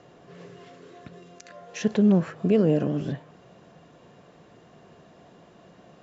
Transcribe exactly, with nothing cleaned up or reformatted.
Шатунов, белые розы.